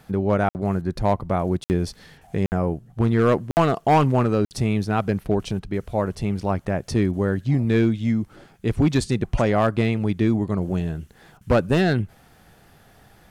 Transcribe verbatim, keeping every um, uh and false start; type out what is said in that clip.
to what I wanted to talk about, which is, you know, when you're one, on one of those teams, and I've been fortunate to be a part of teams like that too, where you knew you, if we just need to play our game, we do, we're going to win. But then